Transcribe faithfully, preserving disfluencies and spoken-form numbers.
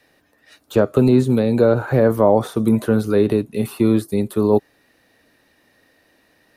Japanese manga have also been translated and fused into local.